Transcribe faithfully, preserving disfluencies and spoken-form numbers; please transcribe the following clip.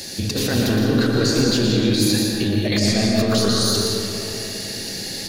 A different look was introduced in X-Men versus.